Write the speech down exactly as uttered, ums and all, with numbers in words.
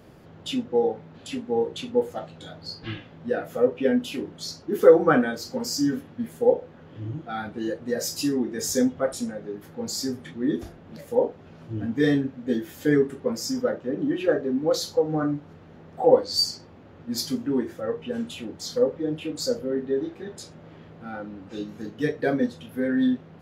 tubal, tubal, tubal factors. Mm. Yeah, fallopian tubes. If a woman has conceived before, mm-hmm. uh, they, they are still with the same partner they've conceived with before, mm. and then they fail to conceive again, usually the most common cause is to do with fallopian tubes. Fallopian tubes are very delicate. Um, they, they get damaged very